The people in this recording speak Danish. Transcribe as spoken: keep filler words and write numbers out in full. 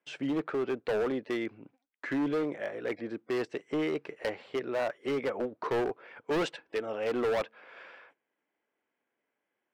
Svinekød det er en dårlig idé. Kylling er heller ikke lige det bedste. Æg er heller ikke ok. Ost, det er noget rigtig lort.